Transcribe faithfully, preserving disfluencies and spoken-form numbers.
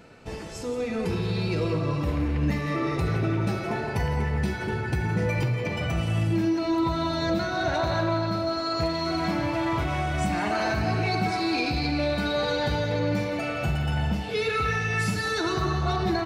소용이 없네. 너와 나는 사랑했지만 이룰 수 없나.